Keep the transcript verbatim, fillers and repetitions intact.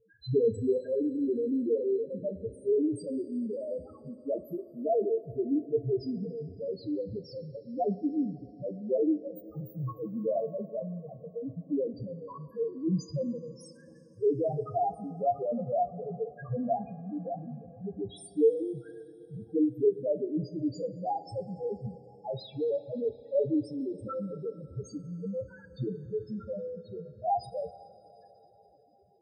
that you're angry in any way about the phrase on the email, like to write it, delete the person's name, okay? So you have to send it, write the email, like write it, like you got it, like that, like don't you like ten minutes, for at least ten minutes. Go down the coffee, walk around the block a little bit, come back and do that again. If you're still, you think that like at least you said that type of person, I swear, almost every single time I get in a pissy email to a person client, to a past life,